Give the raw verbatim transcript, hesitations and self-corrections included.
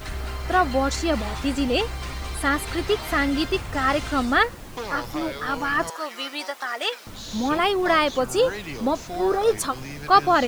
सत्र वर्षीय भतिजीले सांस्कृतिक सांगीतिक कार्यक्रममा आफ्नो आवाजको विविधताले मलाई उडाएपछि म पुरै छक्क परे।